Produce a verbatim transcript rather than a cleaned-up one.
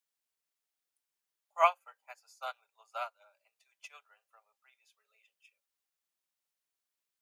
Crawford has a son with Lozada and two children from a previous relationship.